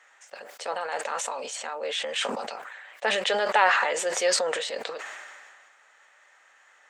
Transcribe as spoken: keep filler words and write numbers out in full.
叫他来打扫一下卫生什么的。但是真的带孩子接送这些都